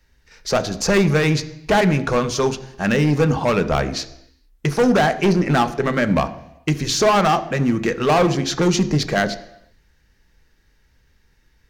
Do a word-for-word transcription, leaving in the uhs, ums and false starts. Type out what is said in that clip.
such as T Vs, gaming consoles and even holidays. If all that isn't enough, then remember, if you sign up, then you will get loads of exclusive discounts